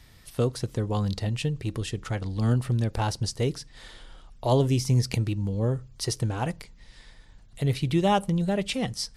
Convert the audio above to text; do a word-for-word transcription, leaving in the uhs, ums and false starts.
folks that they're well-intentioned. People should try to learn from their past mistakes. All of these things can be more systematic. And if you do that, then you got a chance.